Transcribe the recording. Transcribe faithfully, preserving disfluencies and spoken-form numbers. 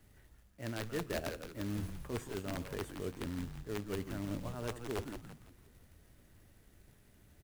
And I did that and posted it on Facebook, and everybody kind of went, wow, that's cool.